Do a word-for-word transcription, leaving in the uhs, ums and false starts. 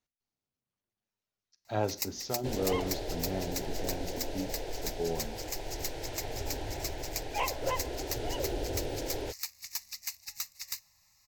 As the sun rose, the men began to beat the boy.